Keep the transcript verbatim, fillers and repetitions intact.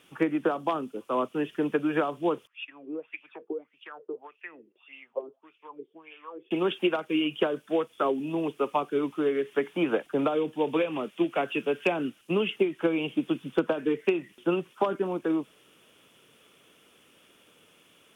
credit la bancă sau atunci când te duci la vot și nu știi cu ce politician să votezi și v-am spus și nu știi dacă ei chiar pot sau nu să facă lucrurile respective. Când ai o problemă, tu ca cetățean nu știi care instituții să te adresezi. Sunt foarte multe lucruri